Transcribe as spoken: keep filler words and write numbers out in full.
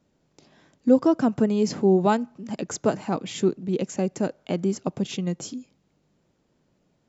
local companies who want expert help should be excited at this opportunity